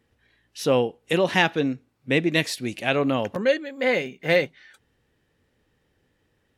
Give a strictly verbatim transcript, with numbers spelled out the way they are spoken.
So it'll happen maybe next week. I don't know. Or maybe May. Hey,